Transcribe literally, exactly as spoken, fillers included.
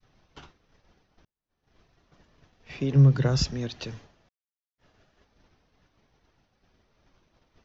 фильм игра смерти